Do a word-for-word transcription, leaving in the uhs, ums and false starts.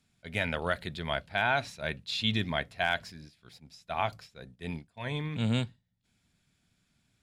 again, the wreckage of my past. I cheated my taxes for some stocks that I didn't claim. Mm-hmm.